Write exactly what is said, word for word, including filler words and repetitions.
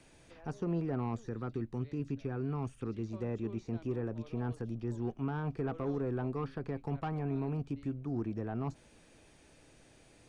Assomigliano, ha osservato il pontefice, al nostro desiderio di sentire la vicinanza di Gesù, ma anche la paura e l'angoscia che accompagnano i momenti più duri della nostra